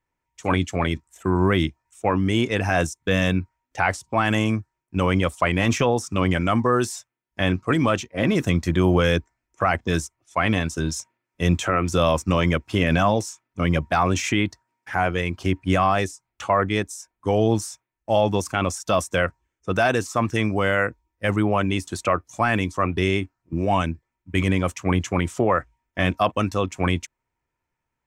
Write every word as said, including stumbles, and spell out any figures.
twenty twenty-three. For me, it has been tax planning, knowing your financials, knowing your numbers, and pretty much anything to do with practice finances in terms of knowing your P and Ls, knowing your balance sheet, having K P Is, targets, goals, all those kind of stuff there. So that is something where everyone needs to start planning from day one, beginning of twenty twenty-four and up until twenty